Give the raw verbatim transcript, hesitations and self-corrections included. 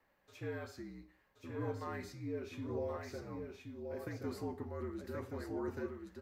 chassis. It's a real nice, she real nice, and I think this locomotive is definitely worth it.